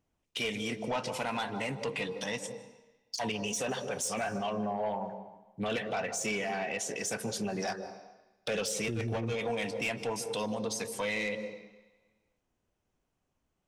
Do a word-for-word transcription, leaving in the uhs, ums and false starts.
que el ir cuatro fuera más lento que el tres. Al inicio a las personas no, no, no les parecía ese, esa funcionalidad. Pero sí recuerdo que con el tiempo todo el mundo se fue